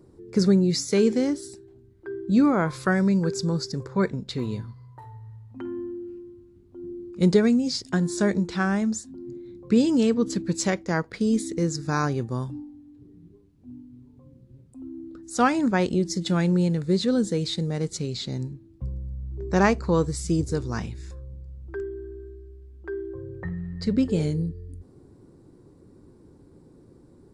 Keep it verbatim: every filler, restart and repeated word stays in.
Because when you say this, you are affirming what's most important to you. And during these uncertain times, being able to protect our peace is valuable. So I invite you to join me in a visualization meditation that I call the Seeds of Life. To begin,